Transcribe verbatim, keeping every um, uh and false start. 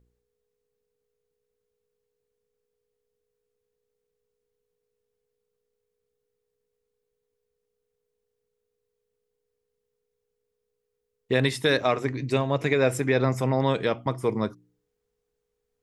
Yani işte artık canıma tak ederse bir yerden sonra onu yapmak zorunda